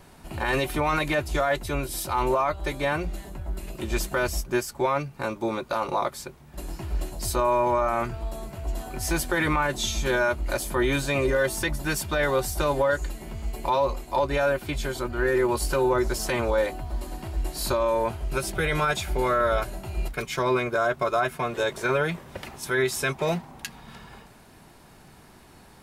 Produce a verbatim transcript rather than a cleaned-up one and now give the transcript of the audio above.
And if you want to get your iTunes unlocked again, you just press disc one and boom, it unlocks it. So uh, this is pretty much uh, as for using your six disc player will still work. All, all the other features of the radio will still work the same way. So that's pretty much for uh, controlling the iPod iPhone, the auxiliary. It's very simple.